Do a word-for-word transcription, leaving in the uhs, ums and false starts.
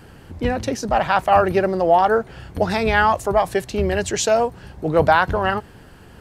You know, it takes about a half hour to get them in the water. We'll hang out for about fifteen minutes or so. We'll go back around.